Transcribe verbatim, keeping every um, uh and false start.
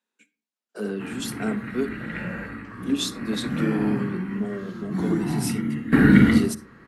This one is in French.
Heu, juste un peu plus de ce que mon mon corps nécessite. J'ess